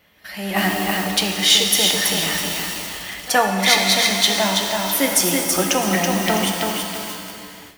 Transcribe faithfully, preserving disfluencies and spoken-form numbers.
黑暗暗这个世界的黑暗，叫我们深深的知道自己和众人都都。